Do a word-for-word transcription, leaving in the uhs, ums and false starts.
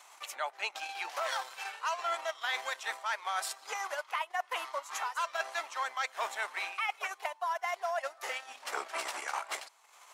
No, Pinky, you will. I'll learn the language if I must. You will gain the people's trust. I'll let them join my coterie. And you can buy their loyalty. To be the architect.